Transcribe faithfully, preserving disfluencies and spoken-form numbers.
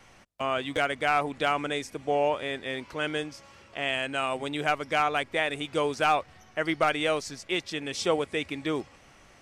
Uh, you got a guy who dominates the ball in, in Clemens, and uh, when you have a guy like that and he goes out, everybody else is itching to show what they can do.